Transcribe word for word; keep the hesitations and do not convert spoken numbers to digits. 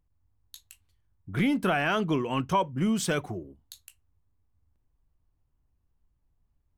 Green triangle on top blue circle.